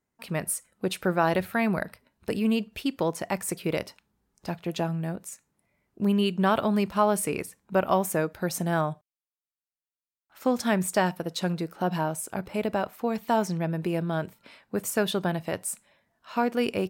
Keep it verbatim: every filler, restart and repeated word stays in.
documents which provide a framework, but you need people to execute it, Doctor Zhang notes. We need not only policies, but also personnel. Full-time staff at the Chengdu Clubhouse are paid about four thousand renminbi a month with social benefits, hardly a